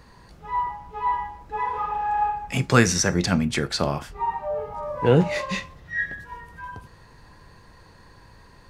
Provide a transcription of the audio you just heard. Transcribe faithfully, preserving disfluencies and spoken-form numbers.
He plays this every time he jerks off. Really?